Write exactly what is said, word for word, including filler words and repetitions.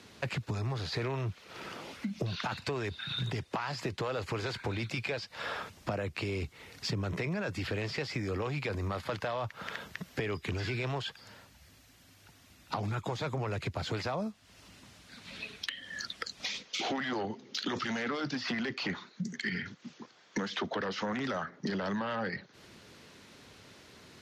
que podemos hacer un, un pacto de, de paz de todas las fuerzas políticas para que se mantengan las diferencias ideológicas, ni más faltaba, pero que no lleguemos a una cosa como la que pasó el sábado? Julio, lo primero es decirle que eh, nuestro corazón y, la, y el alma de